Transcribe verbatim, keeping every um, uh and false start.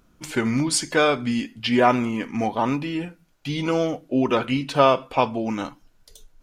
Für Musiker wie Gianni Morandi, Dino oder Rita Pavone.